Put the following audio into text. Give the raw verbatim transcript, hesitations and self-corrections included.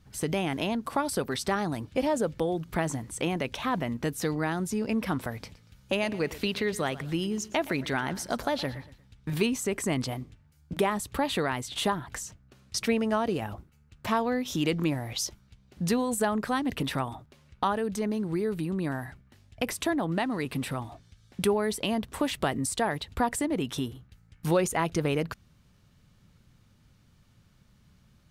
Sedan and crossover styling, it has a bold presence and a cabin that surrounds you in comfort. And with features like these, every drive's a pleasure. V six engine, gas pressurized shocks, streaming audio, power heated mirrors, dual zone climate control, auto dimming rear view mirror, external memory control, doors and push button start proximity key, voice activated